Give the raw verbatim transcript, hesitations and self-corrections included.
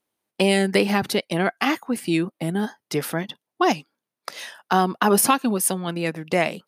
and they have to interact with you in a different way. Um, I was talking with someone the other day,